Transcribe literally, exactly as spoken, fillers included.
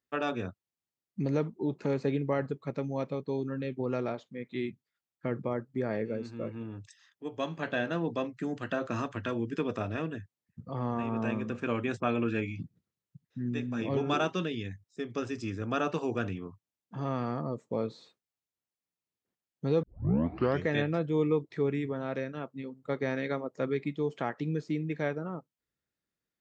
पढ़ा गया। मतलब वो सेकंड पार्ट जब खत्म हुआ था तो उन्होंने बोला लास्ट में कि थर्ड पार्ट भी आएगा हम्म इसका। हम्म हम्म वो बम फटा है ना, वो बम क्यों फटा, कहाँ फटा, वो भी तो बताना है उन्हें। नहीं बताएंगे तो हाँ। फिर ऑडियंस पागल हो जाएगी। देख हम्म, भाई, और वो मरा तो नहीं है, सिंपल सी चीज है, मरा तो होगा नहीं वो। हाँ ऑफ कोर्स। मतलब क्या कहना है देखते। ना, जो लोग थ्योरी बना रहे हैं ना अपनी, उनका कहने का मतलब है कि जो स्टार्टिंग में सीन दिखाया था ना,